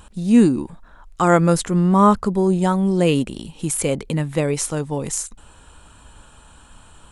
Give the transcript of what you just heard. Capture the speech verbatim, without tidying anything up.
"You are a most remarkable young lady," he said in a very slow voice.